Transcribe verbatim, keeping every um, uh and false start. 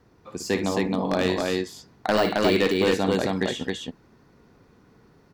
the signal, signal wise. I like, I like data, data for Christian.